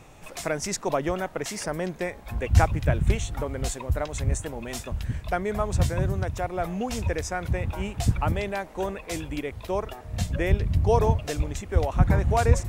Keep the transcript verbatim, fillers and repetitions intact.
Francisco Bayona, precisamente de Capital Fish, donde nos encontramos en este momento. También vamos a tener una charla muy interesante y amena con el director del coro del municipio de Oaxaca de Juárez